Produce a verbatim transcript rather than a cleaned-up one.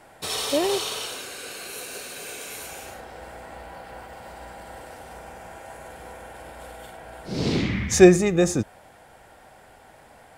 Yeah. Susie, this is